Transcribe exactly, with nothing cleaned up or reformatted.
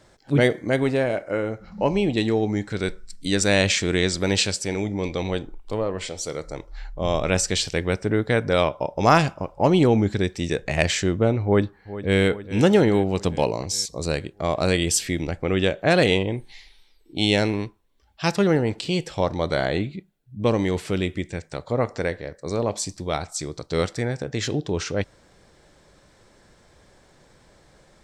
Úgy... Meg, meg ugye, ami ugye jól működött így az első részben, és ezt én úgy mondom, hogy továbbra sem szeretem a reszkesetek betörőket, de a, a, a, a, ami jól működött így az elsőben, hogy, hogy, ö, hogy nagyon jó volt a balansz az, eg, az egész filmnek, mert ugye elején ilyen, hát hogy mondjam, én kétharmadáig baromi jól fölépítette a karaktereket, az alapszituációt, a történetet, és az utolsó egy